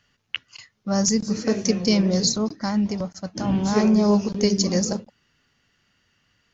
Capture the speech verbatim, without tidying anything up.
bazi gufata ibyemezo kandi bafata umwanya wo gutekereza kure